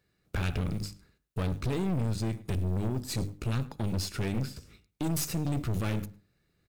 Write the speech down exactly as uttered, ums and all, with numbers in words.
Patterns. While playing music, the notes you pluck on the strings instantly provide